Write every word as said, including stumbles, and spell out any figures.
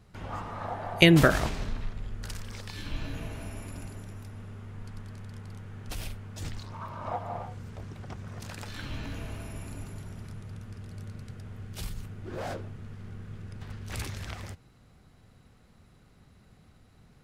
and burrow.